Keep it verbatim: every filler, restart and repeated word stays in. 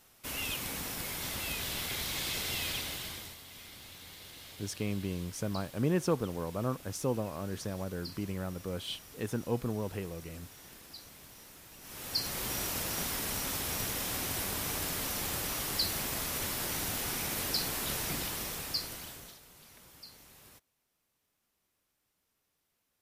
This game being semi... I mean, it's open world. I don't. I still don't understand why they're beating around the bush. It's an open world Halo game.